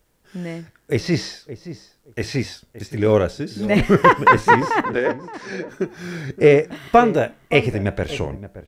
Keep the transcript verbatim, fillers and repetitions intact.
Ναι. Εσείς, εσείς, εσείς της τηλεόρασης, ναι. εσείς, ναι. ε, πάντα έχετε μια περσόνα.